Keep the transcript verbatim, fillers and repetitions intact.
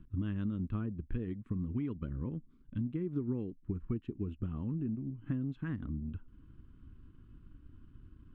The man untied the pig from the wheelbarrow and gave the rope with which it was bound into Hen's hand.